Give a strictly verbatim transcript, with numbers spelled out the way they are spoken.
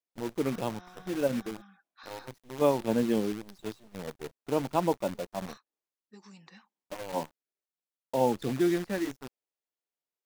뭐 그런 거 하면 아. 큰일 나는데 어, 혹시 누구하고 가는지 모르겠지만 조심해야 돼. 그러면 감옥 간다, 감옥. 외국인데요? 어, 어, 종교 경찰이 있어.